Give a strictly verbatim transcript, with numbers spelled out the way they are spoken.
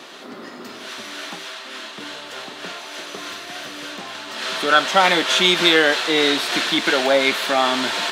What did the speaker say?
So what I'm trying to achieve here is to keep it away from